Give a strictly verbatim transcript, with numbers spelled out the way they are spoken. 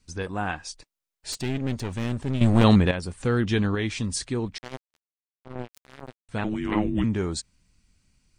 that last. Statement of Anthony Wilmot as a third-generation skilled Windows